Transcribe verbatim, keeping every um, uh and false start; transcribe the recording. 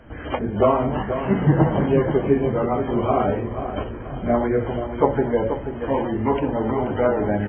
is gone, and the expectations are not too high. Now we have something that's probably looking a little better than